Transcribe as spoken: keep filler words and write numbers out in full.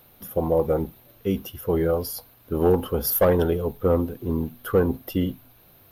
For more than eighty-four years, the vault was finally opened in twenty